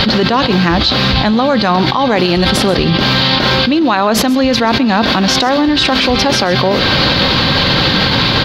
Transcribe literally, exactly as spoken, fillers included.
to the docking hatch and lower dome already in the facility. Meanwhile, assembly is wrapping up on a Starliner structural test article